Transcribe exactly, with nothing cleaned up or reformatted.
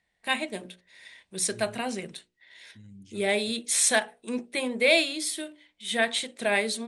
carregando, você está trazendo. Hum, e aí, entender isso já te traz um